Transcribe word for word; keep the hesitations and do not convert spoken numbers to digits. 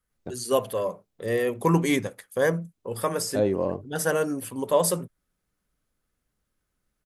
بالظبط اه آه، كله بايدك فاهم، وخمس سنين ايوه اه. مثلا في المتوسط